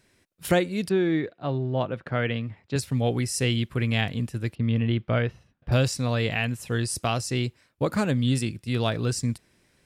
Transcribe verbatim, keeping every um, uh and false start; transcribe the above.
Freek, you do a lot of coding, just from what we see you putting out into the community, both personally and through Sparsy. What kind of music do you like listening to?